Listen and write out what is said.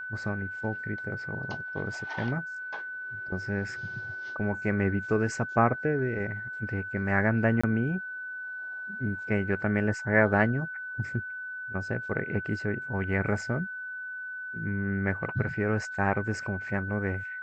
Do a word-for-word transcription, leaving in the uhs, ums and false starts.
o son hipócritas o todo ese tema. Entonces, como que me evito de esa parte de, de que me hagan daño a mí y que yo también les haga daño, no sé, por X o o Y razón. Mm, Mejor prefiero estar desconfiando de,